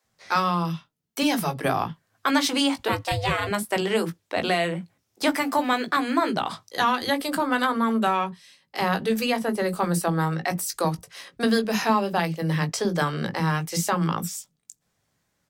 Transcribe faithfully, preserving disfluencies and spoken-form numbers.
Ja, det var bra. Annars vet du att jag gärna ställer upp. Eller jag kan komma en annan dag. Ja, jag kan komma en annan dag. Du vet att det kommer som en, ett skott. Men vi behöver verkligen den här tiden eh, tillsammans.